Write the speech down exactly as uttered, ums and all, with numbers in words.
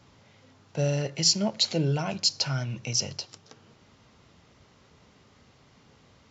But it's not the light time, is it?